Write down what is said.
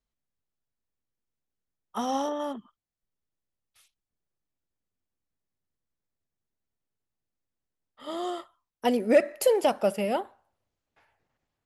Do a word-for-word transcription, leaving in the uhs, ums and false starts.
아, 아니, 웹툰 작가세요?